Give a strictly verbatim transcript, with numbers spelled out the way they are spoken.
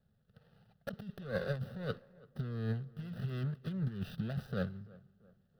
I prefer a third to give him English lesson.